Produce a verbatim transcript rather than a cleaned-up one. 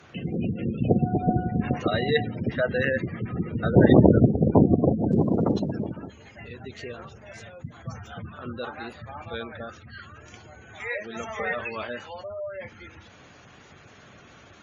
आइए दिखाते हैं अगला। ये देखिए आप अंदर की ट्रेन का विलम्ब पड़ा हुआ है।